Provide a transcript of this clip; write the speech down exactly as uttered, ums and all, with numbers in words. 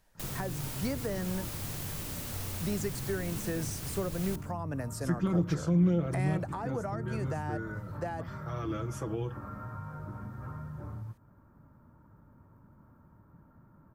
has given these experiences sort of a new prominence in our culture. And I would argue that that